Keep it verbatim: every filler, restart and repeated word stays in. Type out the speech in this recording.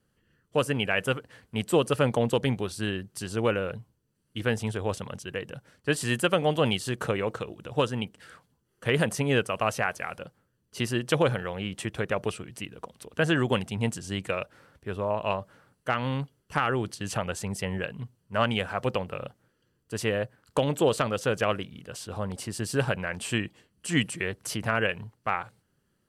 或是你来这你做这份工作并不是只是为了一份薪水或什么之类的，就其实这份工作你是可有可无的，或者是你可以很轻易的找到下家的，其实就会很容易去推掉不属于自己的工作。但是如果你今天只是一个比如说呃刚踏入职场的新鲜人，然后你也还不懂得这些工作上的社交礼仪的时候，你其实是很难去拒绝其他人把